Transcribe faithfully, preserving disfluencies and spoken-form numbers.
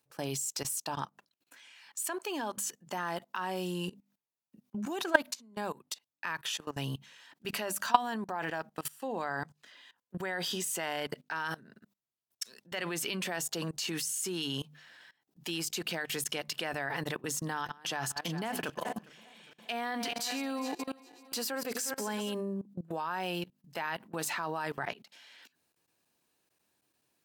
place to stop. Something else that I would like to note, actually, because Colin brought it up before, where he said um, that it was interesting to see these two characters get together and that it was not just inevitable. And to, to sort of explain why that was how I write.